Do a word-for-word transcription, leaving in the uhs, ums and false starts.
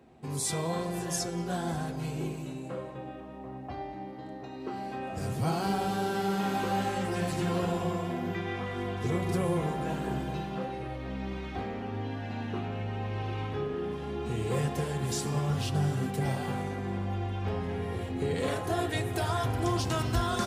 무서운 쓰나미 давай найдем друг друга, и это несложно, да, и это ведь так нужно нам.